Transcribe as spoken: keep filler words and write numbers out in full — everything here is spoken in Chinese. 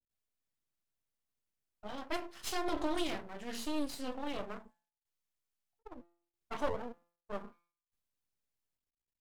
啊，哎，是他们公演吗？就是新一期的公演吗？然后我，嗯。